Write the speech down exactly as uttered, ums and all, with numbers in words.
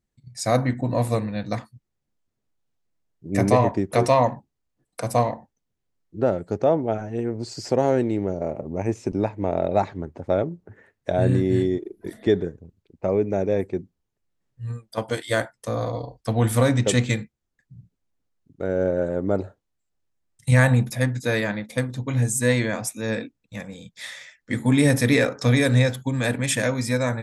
ساعات بيكون افضل من اللحم. من ناحية كطعم ايه طيب؟ كطعم كطعم. لا كطعم يعني، بص الصراحة يعني ما بحس اللحمة لحمة، انت فاهم يعني، مم. كده اتعودنا عليها كده. مم. طب يعني طب, طب والفرايدي طب تشيكن؟ آه مالها؟ يعني بتحب ت- يعني بتحب تاكلها ازاي؟ اصل يعني بيكون ليها طريقة طريقة ان هي تكون مقرمشة قوي زيادة عن